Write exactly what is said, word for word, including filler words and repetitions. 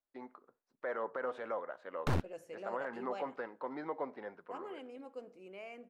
Cinco, pero, pero se logra, se logra. Pero se Estamos logra. en el mismo, bueno, conten, con mismo continente, por lo Estamos en el mismo continente,